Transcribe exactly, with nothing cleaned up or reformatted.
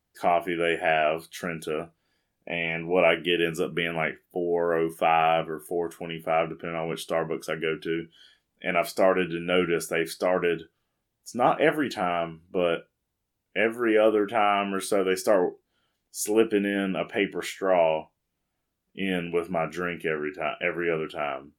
coffee they have, Trenta, and what I get ends up being like four oh five or four twenty-five, depending on which Starbucks I go to. And I've started to notice they've started, it's not every time, but every other time or so, they start slipping in a paper straw in with my drink every time, every other time.